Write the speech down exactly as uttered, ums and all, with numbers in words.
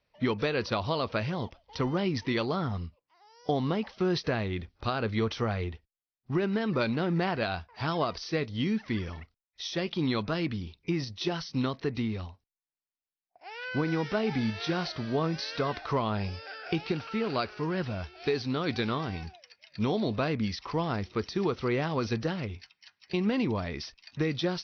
You're better to holler for help, to raise the alarm, or make first aid part of your trade. Remember, no matter how upset you feel, shaking your baby is just not the deal. When your baby just won't stop crying, it can feel like forever, there's no denying. Normal babies cry for two or three hours a day. In many ways, they're just